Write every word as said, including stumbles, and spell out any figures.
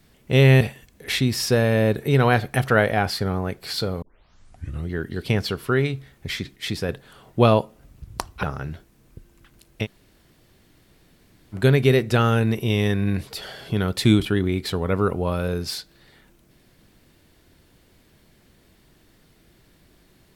And she said, you know, after I asked, you know, like, so, you know, you're you're cancer free, and she she said, well, done. I'm gonna get it done in, you know, two three weeks or whatever it was.